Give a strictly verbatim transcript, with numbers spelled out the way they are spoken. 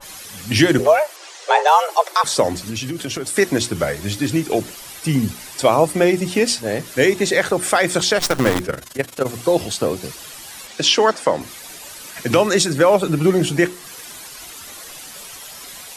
Jeu de bois, maar dan op afstand. Dus je doet een soort fitness erbij. Dus het is niet op tien, twaalf metertjes. Nee, nee het is echt op vijftig, zestig meter. Je hebt het over kogelstoten. Een soort van. En dan is het wel de bedoeling zo dicht...